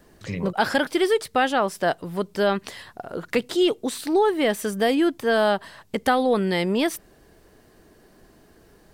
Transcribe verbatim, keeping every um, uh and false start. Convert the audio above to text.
климата. Охарактеризуйте, пожалуйста, вот какие условия создают эталонное место?